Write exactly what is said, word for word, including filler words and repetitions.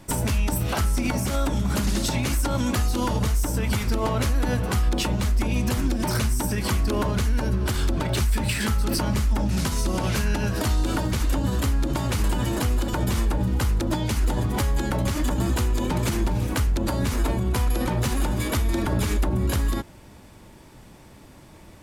نیست عزیزم، همه چیزم به تو بستگی داره، که ندیدمت خستگی داره، مگه فکر تو تنها میذاره.